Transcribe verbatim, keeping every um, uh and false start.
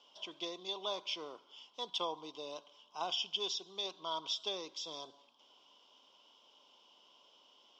pastor gave me a lecture and told me that I should just admit my mistakes and